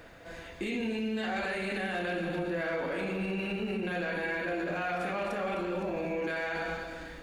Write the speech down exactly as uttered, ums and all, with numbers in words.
إن علينا للهدى وإن لنا للآخرة والأولى